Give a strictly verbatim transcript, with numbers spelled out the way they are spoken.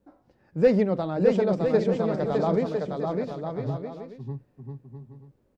Δεν γινόταν αλλιώς, ένας θέλεις να καταλάβεις.